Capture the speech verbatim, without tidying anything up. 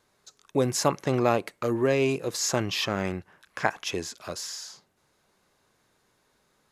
when something like a ray of sunshine catches us.